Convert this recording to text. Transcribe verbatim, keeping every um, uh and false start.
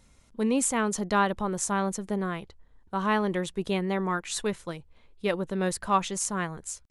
When these sounds had died upon the silence of the night, the Highlanders began their march swiftly, yet with the most cautious silence.